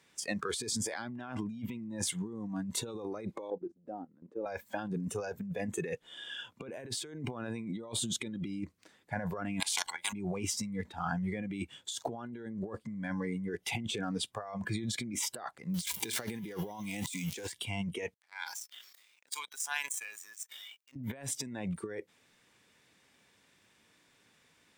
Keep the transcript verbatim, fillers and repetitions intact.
and persistency. I'm not leaving this room until the light bulb is done, until I've found it, until I've invented it. But at a certain point, I think you're also just going to be kind of running in a circle. You're going to be wasting your time. You're going to be squandering working memory and your attention on this problem because you're just going to be stuck. And there's probably going to be a wrong answer you just can't get past. And so what the science says is invest in that grit.